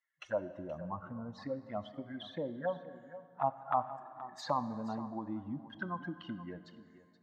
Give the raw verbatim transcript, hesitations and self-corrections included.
kvaliteten, man generaliserar lite grann, skulle du säga att, att samhällena i både Egypten och Turkiet